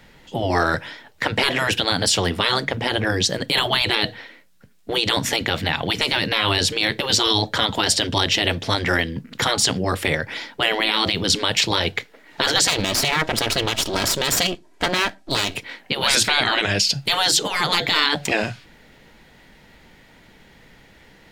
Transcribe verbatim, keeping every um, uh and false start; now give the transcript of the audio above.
or competitors, but not necessarily violent competitors, in, in a way that we don't think of now. We think of it now as mere, it was all conquest and bloodshed and plunder and constant warfare, when in reality it was much like, I was going to say messier, but it's actually much less messy than that. Like, it was... Well, it's very organized. It was, or like a... Yeah.